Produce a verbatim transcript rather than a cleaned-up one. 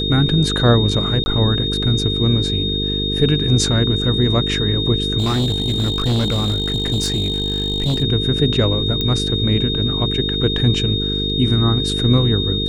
Manton's car was a high-powered, expensive limousine, fitted inside with every luxury of which the mind of even a prima donna could conceive, painted a vivid yellow that must have made it an object of attention even on its familiar routes.